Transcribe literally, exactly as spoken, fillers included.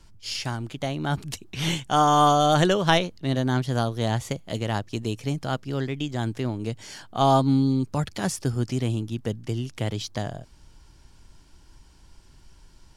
शाम के टाइम आप हेलो हाय, मेरा नाम शदाब ग़ियास है। अगर आप ये देख रहे हैं तो आप ये ऑलरेडी जानते होंगे। पॉडकास्ट तो होती रहेंगी पर दिल का रिश्ता